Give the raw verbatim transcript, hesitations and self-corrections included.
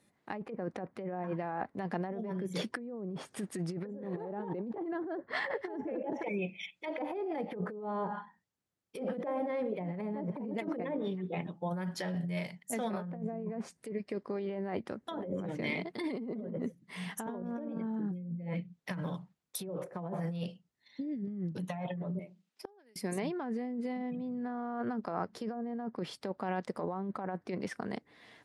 相手が歌ってる間なんかなるべく聞くようにしつつ自分のも選んでみたいな確かになんか変な曲はえ歌えないみたいなね、なんかこの曲何みたいなこうなっちゃうんで、そうなんです。お互いが知ってる曲を入れないとって思いますよね。そうです。そう、一人で全然あの気を使わずに歌えるので。うんうん、そうですよね。今全然みんななんか気兼ねなく人からっていうかワンからっていうんですかね。